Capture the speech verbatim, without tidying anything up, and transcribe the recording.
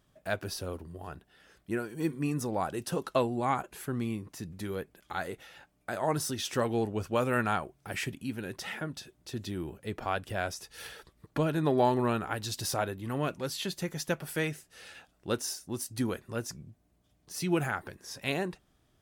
episode one. You know, it means a lot. It took a lot for me to do it. I I honestly struggled with whether or not I should even attempt to do a podcast. But in the long run, I just decided, you know what? Let's just take a step of faith. Let's let's do it. Let's see what happens. And